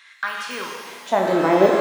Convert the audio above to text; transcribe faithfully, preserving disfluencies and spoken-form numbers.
I too, child in violet.